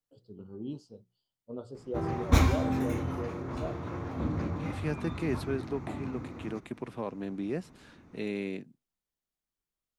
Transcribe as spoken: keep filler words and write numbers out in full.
este, los revise. O no sé si ya se los enviaron, si ya los pueden revisar. Y fíjate que eso es lo que, lo que quiero que por favor me envíes. Eh,